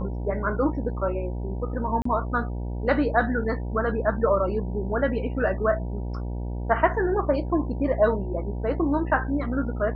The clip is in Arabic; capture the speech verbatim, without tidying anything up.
يعني ما عندهمش ذكريات من كتر ما هم اصلا لا بيقابلوا ناس ولا بيقابلوا قرايبهم ولا بيعيشوا الاجواء دي. فحاسه ان انا فايتهم كتير قوي، يعني فايتهم انهم مش عارفين يعملوا ذكريات